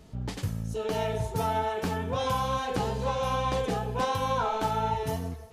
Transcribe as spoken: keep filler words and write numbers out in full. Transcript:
So let's ride and ride and ride and ride.